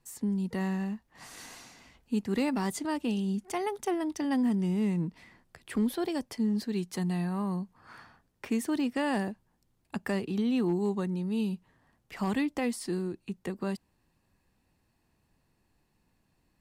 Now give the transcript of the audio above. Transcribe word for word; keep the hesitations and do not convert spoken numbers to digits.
습니다. 이 노래 마지막에 이 짤랑짤랑짤랑 하는 그 종소리 같은 소리 있잖아요. 그 소리가 아까 일이오오 번님이 별을 딸 수 있다고 하셨